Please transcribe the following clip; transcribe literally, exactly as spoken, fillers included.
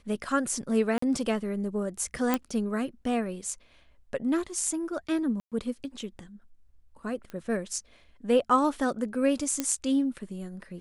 They constantly ran together in the woods, collecting ripe berries, but not a single animal would have injured them. Quite the reverse. They all felt the greatest esteem for the young creature.